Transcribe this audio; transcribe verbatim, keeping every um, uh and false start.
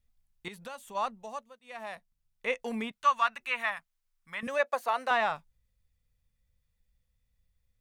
ਇਸ ਦਾ ਸੁਆਦ ਬਹੁਤ ਵਧੀਆ ਹੈ। ਇਹ ਉਮੀਦ ਤੋਂ ਵਧ ਕੇ ਹੈ, ਮੈਨੂੰ ਇਹ ਪਸੰਦ ਆਇਆ।